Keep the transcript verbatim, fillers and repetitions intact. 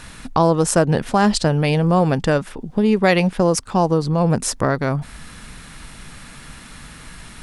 All of a sudden it flashed on me in a moment of, what do you writing fellows call those moments, Spargo?